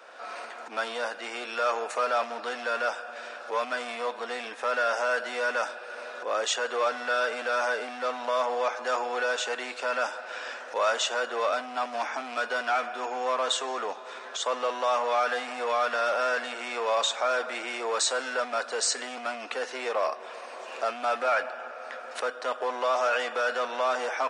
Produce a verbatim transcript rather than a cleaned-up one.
من يهده الله فلا مضل له ومن يضلل فلا هادي له، وأشهد أن لا إله إلا الله وحده لا شريك له، وأشهد أن محمدًا عبده ورسوله صلى الله عليه وعلى آله وأصحابه وسلم تسليمًا كثيرا. أما بعد، فاتقوا الله عباد الله حق